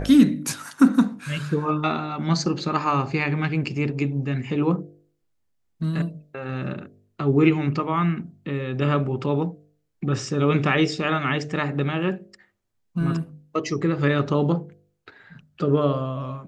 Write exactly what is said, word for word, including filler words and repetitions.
اكيد. ماشي. هو مصر بصراحة فيها أماكن كتير جدا حلوة. مم. آه، أولهم طبعا آه، دهب وطابة. بس لو أنت عايز فعلا عايز تريح دماغك ما مم. تخططش وكده، فهي طابة. طابة